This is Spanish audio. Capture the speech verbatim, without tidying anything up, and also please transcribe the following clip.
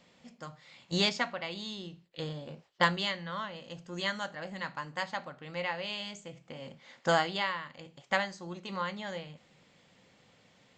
esto. Y ella por ahí eh, también, ¿no? Eh, estudiando a través de una pantalla por primera vez, este, todavía eh, estaba en su último año de,